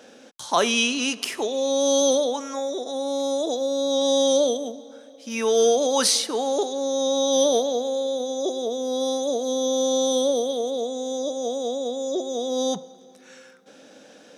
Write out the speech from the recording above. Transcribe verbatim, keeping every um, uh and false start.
廃墟の幼少